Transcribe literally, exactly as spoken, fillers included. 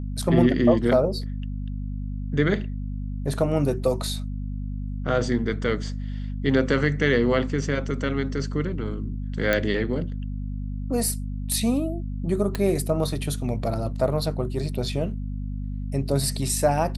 Es como un Y, y detox, la- ¿sabes? dime. Es como un detox. Ah, sí, un detox. ¿Y no te afectaría igual que sea totalmente oscura? ¿No te daría igual? Pues sí, yo creo que estamos hechos como para adaptarnos a cualquier situación. Entonces quizá